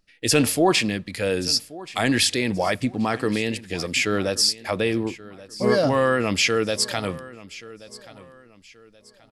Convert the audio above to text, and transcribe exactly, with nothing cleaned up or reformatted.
It's unfortunate because it's unfortunate I understand why people micromanage, because I'm sure that's how they were, oh, yeah. were and I'm sure that's kind of